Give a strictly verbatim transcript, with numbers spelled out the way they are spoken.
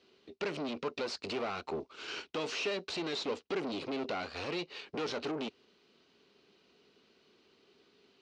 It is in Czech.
První potlesk diváků. To vše přineslo v prvních minutách hry do řad Rudý.